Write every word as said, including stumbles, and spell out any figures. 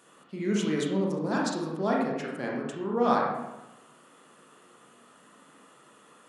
He usually is one of the last of the flycatcher family to arrive.